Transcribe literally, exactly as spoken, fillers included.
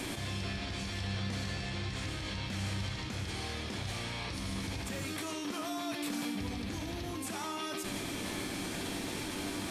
Take a look, the wounds are